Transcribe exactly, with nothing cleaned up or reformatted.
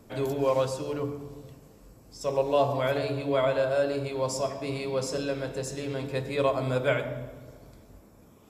عبده ورسوله صلى الله عليه وعلى آله وصحبه وسلم تسليما كثيرا. أما بعد،